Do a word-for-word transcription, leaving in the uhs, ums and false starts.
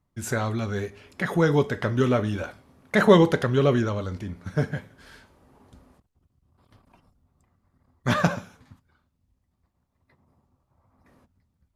Y se habla de qué juego te cambió la vida. ¿Qué juego te cambió la vida, Valentín?